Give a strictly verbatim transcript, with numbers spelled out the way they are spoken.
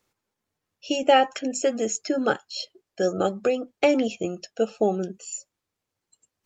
He that considers too much will not bring anything to performance.